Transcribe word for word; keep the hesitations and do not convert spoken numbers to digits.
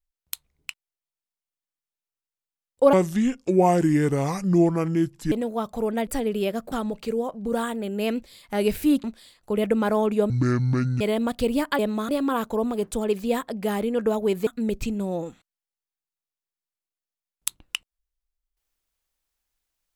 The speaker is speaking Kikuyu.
Urathi wa riera nuonanitie ni gwakorwo na rita riega kwamukirwo mbura nene gĩbii kũrĩa andũ marorio memenyere makĩria arĩa marakorwo magĩtwarithia ngari nĩ ũndũ wa gwĩthema mĩtino.